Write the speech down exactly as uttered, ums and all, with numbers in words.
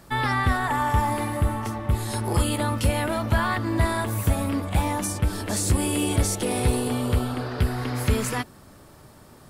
We don't care about nothing else. A sweet escape feels like